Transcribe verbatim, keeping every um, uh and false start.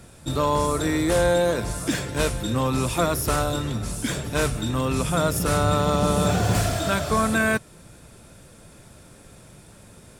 دورية ابن الحسن ابن الحسن نكون